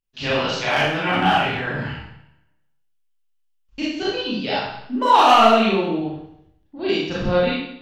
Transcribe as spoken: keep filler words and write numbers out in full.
Kill this guy and then I'm out of here. It's me, Mario! Wait, buddy.